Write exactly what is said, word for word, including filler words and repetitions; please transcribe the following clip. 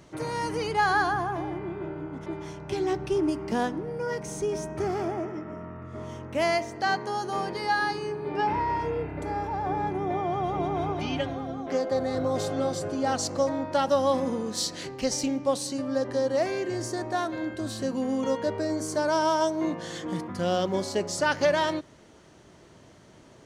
Te dirán que la química no existe, que está todo ya inventado. Dirán que tenemos los días contados, que es imposible quererse tanto, seguro que pensarán, estamos exagerando.